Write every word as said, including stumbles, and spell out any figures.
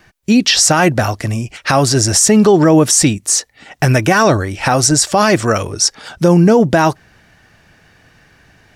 Each side balcony houses a single row of seats, and the gallery houses five rows, though no balcony